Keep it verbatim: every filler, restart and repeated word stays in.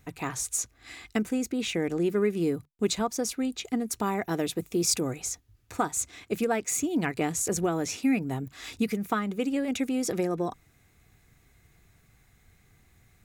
podcasts. And please be sure to leave a review, which helps us reach and inspire others with these stories. Plus, if you like seeing our guests as well as hearing them, you can find video interviews available